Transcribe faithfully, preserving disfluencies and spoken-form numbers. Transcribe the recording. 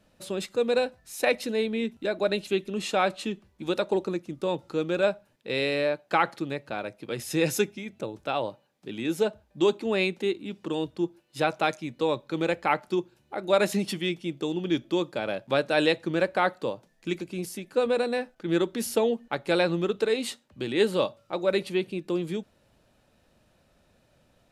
câmera, set name, e agora a gente vem aqui no chat e vou estar colocando aqui então a câmera é, cacto, né, cara, que vai ser essa aqui então, tá, ó, beleza? Dou aqui um enter e pronto, já tá aqui então a câmera cacto. Agora se a gente vir aqui então no monitor, cara, vai estar ali a câmera cacto, ó. Clica aqui em si câmera, né, primeira opção, aquela é a número três, beleza, ó. Agora a gente vem aqui então em view